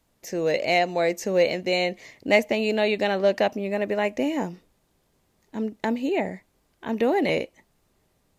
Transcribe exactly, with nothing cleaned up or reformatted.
to it, add more to it. And then next thing you know, you're going to look up and you're going to be like, damn, I'm, I'm here. I'm doing it.